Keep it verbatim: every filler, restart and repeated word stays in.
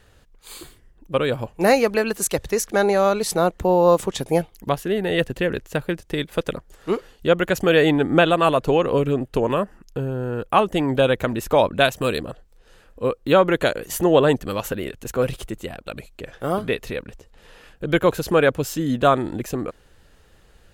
Vadå jaha? Nej, jag blev lite skeptisk men jag lyssnar på fortsättningen. Vaselin är jättetrevligt, särskilt till fötterna. Mm. Jag brukar smörja in mellan alla tår och runt tårna. Allting där det kan bli skav, där smörjer man. Och jag brukar snåla inte med vaselinet, det ska vara riktigt jävla mycket. Ja. Det är trevligt. Jag brukar också smörja på sidan liksom